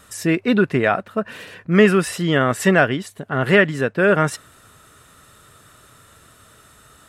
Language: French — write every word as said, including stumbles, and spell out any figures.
et de théâtre, mais aussi un scénariste, un réalisateur, ainsi